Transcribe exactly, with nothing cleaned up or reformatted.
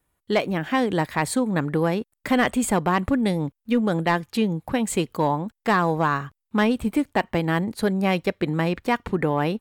และยังให้ราคาสูงนำด้วยขณะที่ชาวบ้านผู้หนึ่งอยู่เมืองดากจึงแขวงเสกองกล่าวว่าไม้ที่ทึกตัดไปนั้นส่วนใหญ่จะเป็นไม้จากผู้ดอย